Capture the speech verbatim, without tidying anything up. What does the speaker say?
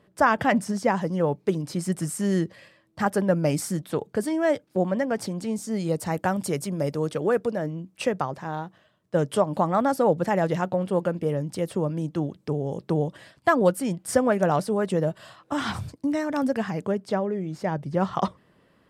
乍看之下很有病，其实只是他真的没事做。可是因为我们那个情境是也才刚解禁没多久，我也不能确保他的状况，然后那时候我不太了解他工作跟别人接触的密度多多，但我自己身为一个老师，我会觉得啊，应该要让这个海龟焦虑一下比较好。